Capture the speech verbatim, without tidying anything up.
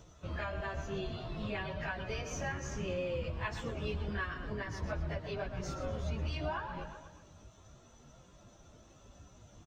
Alcaldes i, i alcaldesses, eh, ha assolit una, una expectativa que és positiva.